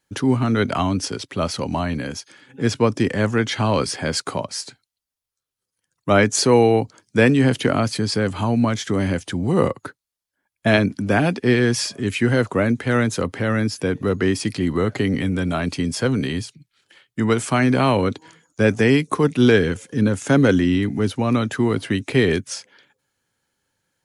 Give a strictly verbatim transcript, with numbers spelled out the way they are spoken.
two hundred ounces plus or minus is what the average house has cost. Right? So then you have to ask yourself, how much do I have to work? And that is, if you have grandparents or parents that were basically working in the nineteen seventies, you will find out that they could live in a family with one or two or three kids